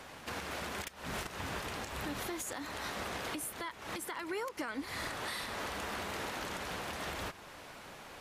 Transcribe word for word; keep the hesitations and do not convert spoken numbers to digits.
Professor, is that is that a real gun?